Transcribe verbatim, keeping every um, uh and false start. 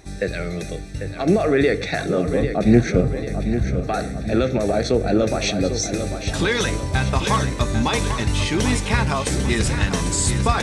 That's admirable. That's I'm not really a cat lover. Really a I'm, cat neutral. Really I'm neutral. But I love my wife, so I love what she loves. Clearly, at the heart of Mike and Shuli's cat house is an inspired